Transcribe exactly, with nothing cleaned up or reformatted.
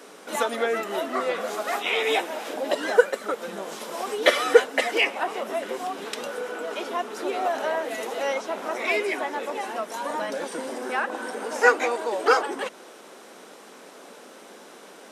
Dat zou niet mee doen. Ich habe hier, äh, ich habe was in seiner Box gehabt. Ja?